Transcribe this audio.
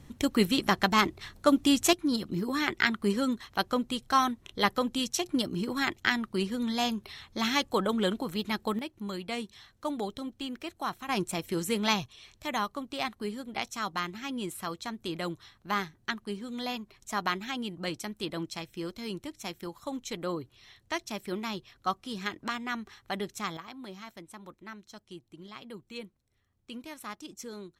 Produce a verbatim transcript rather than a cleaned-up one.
Thưa quý vị và các bạn, công ty trách nhiệm hữu hạn An Quý Hưng và công ty con là công ty trách nhiệm hữu hạn An Quý Hưng Land là hai cổ đông lớn của Vinaconex mới đây công bố thông tin kết quả phát hành trái phiếu riêng lẻ. Theo đó, công ty An Quý Hưng đã chào bán hai nghìn sáu trăm tỷ đồng và An Quý Hưng Land chào bán hai nghìn bảy trăm tỷ đồng trái phiếu theo hình thức trái phiếu không chuyển đổi. Các trái phiếu này có kỳ hạn ba năm và được trả lãi mười hai phần trăm một năm cho kỳ tính lãi đầu tiên. Tính theo giá thị trường,